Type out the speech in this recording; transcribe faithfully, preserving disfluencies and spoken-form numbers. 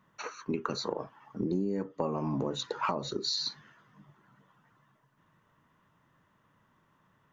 of Newcastle, near Bournemouth houses.